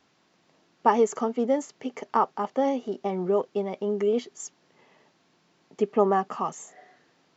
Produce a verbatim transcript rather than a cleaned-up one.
but his confidence picked up after he enrolled in an English diploma course